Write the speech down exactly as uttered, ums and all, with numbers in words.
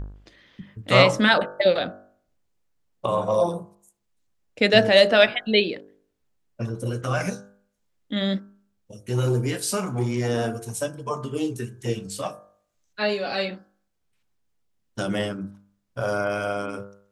آه، اسمها اوتاوا. اه. كده تلاتة واحد ليا. انا تلاتة واحد. امم. كده اللي بيخسر بي... بتحسب لي برضه بوينت التاني، صح؟ ايوه ايوه. تمام. آه